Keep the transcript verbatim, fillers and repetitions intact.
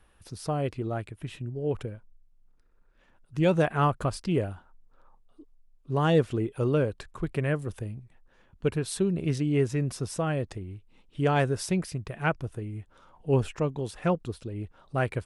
a society like a fish in water. The other, Al Castilla, lively, alert, quick in everything, but as soon as he is in society, he either sinks into apathy or struggles helplessly like a